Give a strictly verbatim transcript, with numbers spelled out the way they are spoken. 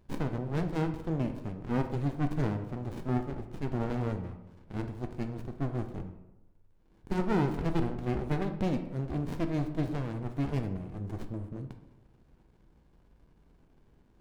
Saddam went down to the meeting after his return from the slaughter of Chedorlaomer and of the kings that were with him. There was evidently a very deep and insidious design of the enemy in this movement.